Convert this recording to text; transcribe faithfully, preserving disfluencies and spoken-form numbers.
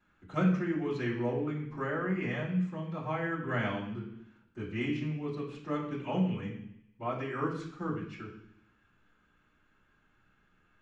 The country was a rolling prairie, and from the higher ground the vision was obstructed only by the earth's curvature.